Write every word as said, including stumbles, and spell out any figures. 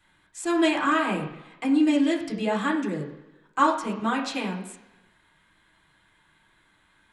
So may I, and you may live to be a hundred. I'll take my chance.